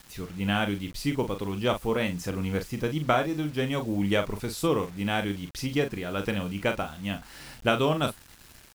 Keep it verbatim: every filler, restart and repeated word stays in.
ordinario di psicopatologia forense all'Università di Bari, ed Eugenio Aguglia, professore ordinario di psichiatria all'Ateneo di Catania. La donna